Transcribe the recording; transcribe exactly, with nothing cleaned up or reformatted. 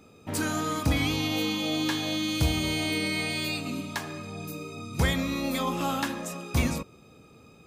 to me when your heart